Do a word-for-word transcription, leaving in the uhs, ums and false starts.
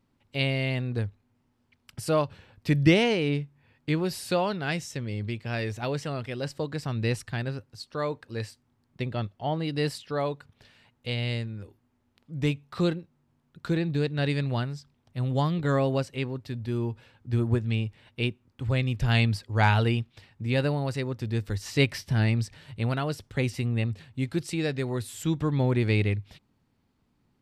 And so today, it was so nice to me because I was saying, okay, let's focus on this kind of stroke. Let's think on only this stroke. And they couldn't couldn't do it, not even once. And one girl was able to do do it with me eight, twenty times rally. The other one was able to do it for six times. And when I was praising them, you could see that they were super motivated.